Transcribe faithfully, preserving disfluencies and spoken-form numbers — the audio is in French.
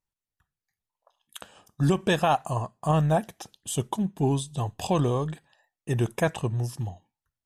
L'opéra en un acte se compose d'un prologue et de quatre mouvements.